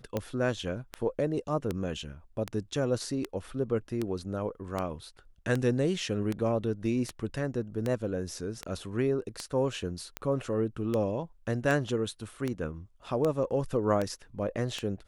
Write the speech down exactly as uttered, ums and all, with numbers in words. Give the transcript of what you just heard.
of leisure for any other measure, but the jealousy of liberty was now aroused, and the nation regarded these pretended benevolences as real extortions contrary to law and dangerous to freedom, however authorized by ancient